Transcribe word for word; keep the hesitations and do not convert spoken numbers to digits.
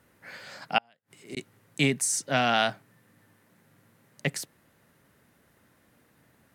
Uh, it, it's uh, exp-